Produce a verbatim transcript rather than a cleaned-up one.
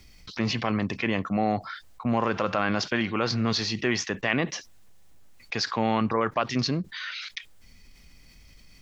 principalmente querían como, como retratar en las películas. No sé si te viste Tenet, que es con Robert Pattinson.